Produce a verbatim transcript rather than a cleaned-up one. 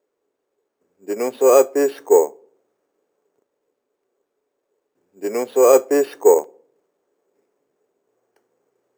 Dinuso apisco. Dinuso apisco.